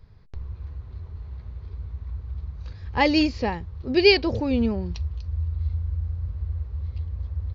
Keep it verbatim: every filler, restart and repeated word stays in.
алиса убери эту хуйню